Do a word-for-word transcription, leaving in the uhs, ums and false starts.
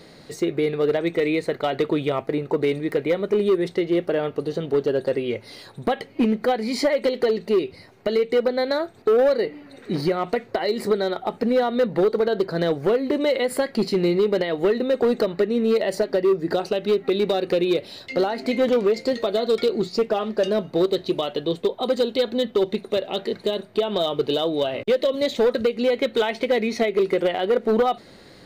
से बैन वगैरह भी करी है सरकार, देखो यहाँ पर इनको बैन भी कर दिया, मतलब ये वेस्टेज ये पर्यावरण प्रदूषण बहुत ज़्यादा कर रही है। बट इनका रिसाइकल करके प्लेटें बनाना और यहाँ पर टाइल्स बनाना अपने आप में बहुत बड़ा दिखाना है। वर्ल्ड में ऐसा किसी ने नहीं बनाया, वर्ल्ड में कोई कंपनी नहीं है ऐसा करी, विकास लैब ये पहली बार करी है। प्लास्टिक के जो वेस्टेज पदार्थ होते हैं उससे काम करना बहुत अच्छी बात है। दोस्तों अब चलते हैं अपने टॉपिक पर, आखिरकार क्या बदलाव हुआ है। ये तो हमने शॉर्ट देख लिया कि प्लास्टिक का रिसाइकिल कर रहा है, अगर पूरा